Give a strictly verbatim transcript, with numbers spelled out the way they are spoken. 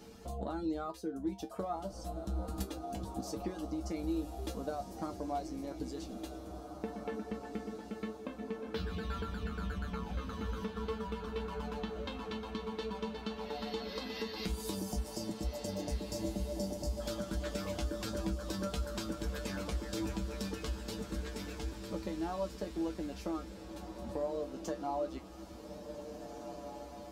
allowing the officer to reach across and secure the detainee without compromising their position. Okay, now let's take a look in the trunk for all of the technology.